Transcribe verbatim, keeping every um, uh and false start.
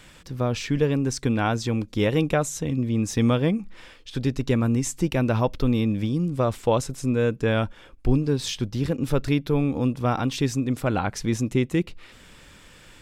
War Schülerin des Gymnasium Gehringgasse in Wien-Simmering, studierte Germanistik an der Hauptuni in Wien, war Vorsitzende der Bundesstudierendenvertretung und war anschließend im Verlagswesen tätig.